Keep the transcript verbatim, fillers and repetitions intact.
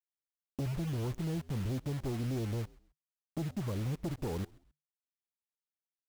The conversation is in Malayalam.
എന്റെ മോശമായി സംഭവിക്കാൻ പോകുന്നു എന്ന് എനിക്ക് വല്ലാത്തൊരു തോന്നൽ.